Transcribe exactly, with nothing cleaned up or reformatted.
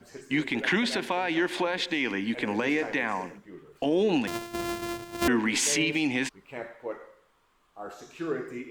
You can crucify your flesh daily. You can lay it down only through receiving his. We can't put our security